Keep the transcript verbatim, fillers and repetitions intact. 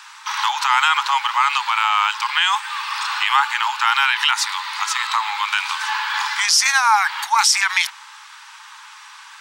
Nos gusta ganar, nos estamos preparando para el torneo y más que nos gusta ganar el clásico, así que estamos contentos. Aunque sea cuasi amistoso.